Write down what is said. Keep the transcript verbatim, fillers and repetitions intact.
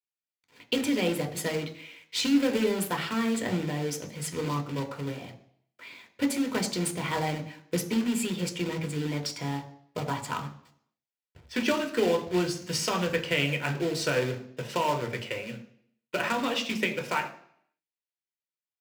In today's episode, she reveals the highs and lows of his remarkable career. Putting the questions to Helen was B B C History magazine editor Rob Attar. So John of Gaunt was the son of a king and also the father of a king. But how much do you think the fact